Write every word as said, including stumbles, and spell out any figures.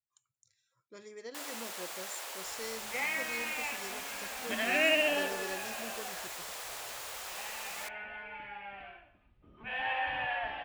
Los liberales demócratas poseen dos corrientes ideológicas propias del liberalismo político.